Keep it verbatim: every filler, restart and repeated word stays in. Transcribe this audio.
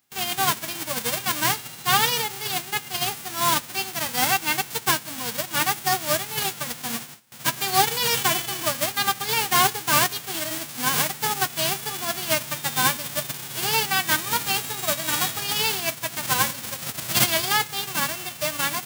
வேணும் அப்படிங்கும்போது நம்ம காலையில இருந்து என்ன பேசணும் அப்படிங்கிறத நினைச்சு பார்க்கும்போது மனசை ஒருநிலைப்படுத்தணும். அப்படி ஒருநிலைப்படுத்தும் போது நமக்குள்ள ஏதாவது பாதிப்பு இருந்துச்சுன்னா அடுத்தவங்க பேசும்போது ஏற்பட்ட பாதிப்பு, இல்லைன்னா நம்ம பேசும்போது நமக்குள்ளேயே ஏற்பட்ட பாதிப்பு, இது எல்லாத்தையும் மறந்துட்டு மனசை